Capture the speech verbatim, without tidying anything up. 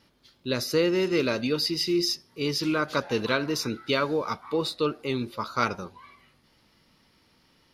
La sede de la Diócesis es la Catedral de Santiago Apóstol en Fajardo.